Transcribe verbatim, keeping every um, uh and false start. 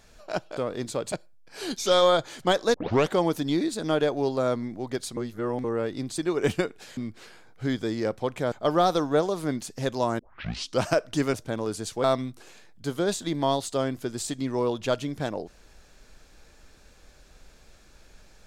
insights. So, uh, mate, let's crack on with the news, and no doubt we'll um, we'll get some more uh, into it. Who the uh, podcast. A rather relevant headline to start given us panel is this week. Um, diversity milestone for the Sydney Royal Judging Panel.